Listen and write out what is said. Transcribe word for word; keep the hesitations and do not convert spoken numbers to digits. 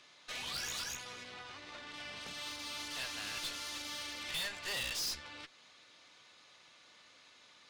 And that. And this.